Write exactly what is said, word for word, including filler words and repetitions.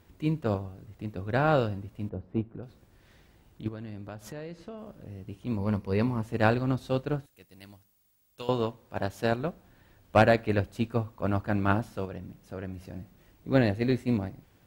distintos, distintos grados, en distintos ciclos. Y bueno, en base a eso eh, dijimos, bueno, podíamos hacer algo nosotros, que tenemos todo para hacerlo, para que los chicos conozcan más sobre, sobre Misiones. Y bueno, y así lo hicimos.